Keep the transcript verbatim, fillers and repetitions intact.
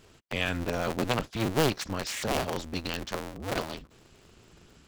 And uh, within a few weeks, my sales began to really